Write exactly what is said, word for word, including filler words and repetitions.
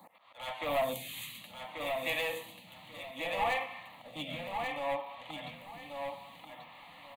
And I feel like I feel like did it did it win? He you know he you know